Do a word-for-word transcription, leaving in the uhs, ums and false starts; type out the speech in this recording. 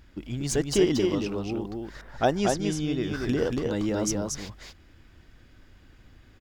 и не затейливо живут. Они сменили хлеб на язву.